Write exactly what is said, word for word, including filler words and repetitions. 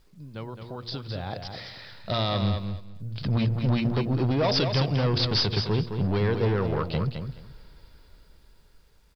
No reports of that. Um, we, we, we, we also don't know specifically where they are working.